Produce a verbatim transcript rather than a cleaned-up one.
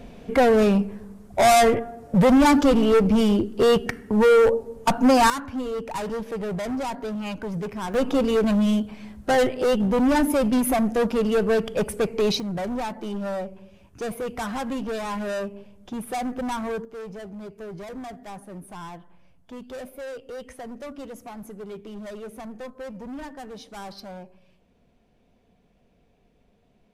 करें और दुनिया के लिए भी एक वो अपने आप ही एक आइडल फिगर बन जाते हैं, कुछ दिखावे के लिए नहीं, पर एक दुनिया से भी संतों के लिए वो एक एक्सपेक्टेशन बन जाती है। जैसे कहा भी गया है कि संत ना होते जग में तो जल मरता संसार, कि कैसे एक संतों की रिस्पॉन्सिबिलिटी है, ये संतों पे दुनिया का विश्वास है